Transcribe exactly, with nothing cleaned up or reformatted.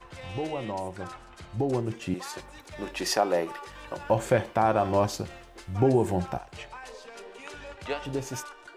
Boa nova, boa notícia, notícia alegre. Ofertar a nossa boa vontade. Diante desses